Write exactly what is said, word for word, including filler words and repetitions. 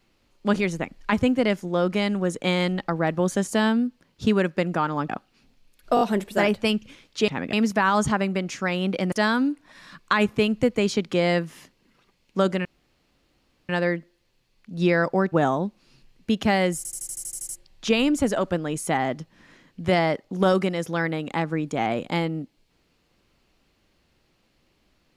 Well, here's the thing. I think that if Logan was in a Red Bull system, he would have been gone a long ago. Oh, one hundred percent. But I think James Vowles, having been trained in the system, I think that they should give Logan another year or will, because James has openly said that Logan is learning every day. And